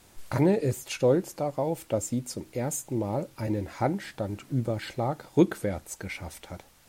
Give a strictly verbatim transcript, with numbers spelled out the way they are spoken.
Anne ist stolz darauf, dass sie zum ersten Mal einen Handstandüberschlag rückwärts geschafft hat.